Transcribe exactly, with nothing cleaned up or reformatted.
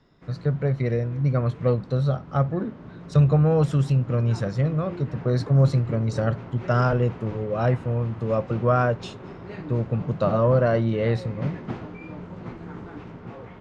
Los que prefieren, digamos, productos a- Apple son como su sincronización, ¿no? Que tú puedes como sincronizar tu tablet, tu iPhone, tu Apple Watch, tu computadora y eso, ¿no?